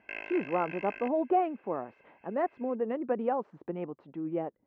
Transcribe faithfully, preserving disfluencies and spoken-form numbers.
She's rounded up the whole gang for us, and that's more than anybody else has been able to do yet.